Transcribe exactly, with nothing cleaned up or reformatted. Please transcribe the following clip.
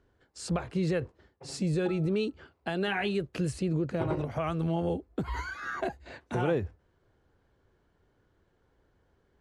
الصباح كي جات ستة ودمي انا عيطت للسيد قلت له انا نروحوا عند مامو.